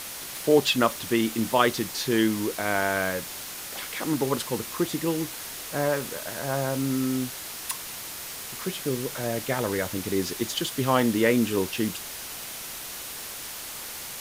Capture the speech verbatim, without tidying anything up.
fortunate enough to be invited to, uh, I can't remember what it's called, the Critical, uh, um, the Critical uh, Gallery, I think it is. It's just behind the Angel Tube